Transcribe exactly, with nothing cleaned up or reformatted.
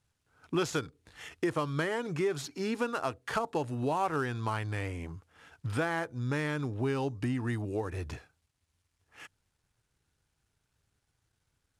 Listen, if a man gives even a cup of water in my name, that man will be rewarded.